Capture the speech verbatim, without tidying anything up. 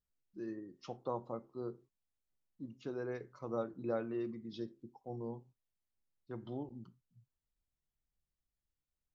e, çok daha farklı ülkelere kadar ilerleyebilecek bir konu. Ya bu